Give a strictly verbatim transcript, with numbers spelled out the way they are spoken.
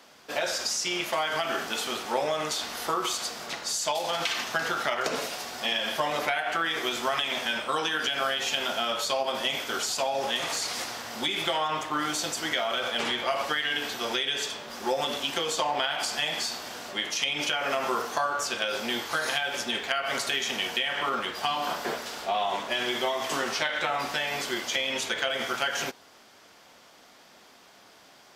S C five hundred. This was Roland's first solvent printer cutter, and from the factory it was running an earlier generation of solvent ink. They're Sol inks. We've gone through since we got it and we've upgraded it to the latest Roland EcoSol Max inks. We've changed out a number of parts. It has new print heads, new capping station, new damper, new pump, um, and we've gone through and checked on things. We've changed the cutting protection